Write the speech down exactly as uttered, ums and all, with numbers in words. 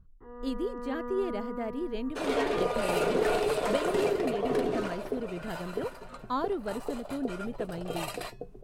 ఇది జాతీయ రహదారి రెండువందల డబ్బై ఐదు, బెంగళూరు నిడిజత మైసూరు విభాగంలో ఆరు వరుసలతో నిర్మితమైంది.